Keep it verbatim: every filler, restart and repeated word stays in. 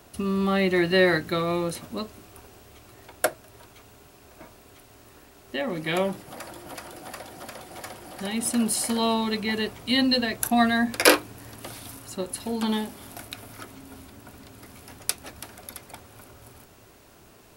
Miter, there it goes. Whoop. There we go. Nice and slow to get it into that corner so it's holding it.